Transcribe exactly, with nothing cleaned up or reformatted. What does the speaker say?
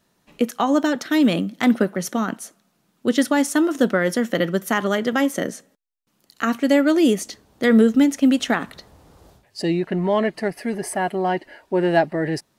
It's all about timing and quick response, which is why some of the birds are fitted with satellite devices. After they're released, their movements can be tracked. So you can monitor through the satellite whether that bird is